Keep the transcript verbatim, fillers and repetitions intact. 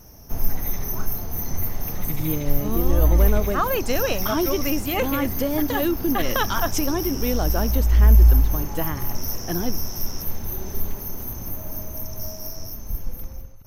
Yeah, oh. you know, when I went... How are they doing after all these years? Well, I daren't open it. I, see, I didn't realise. I just handed them to my dad. And I...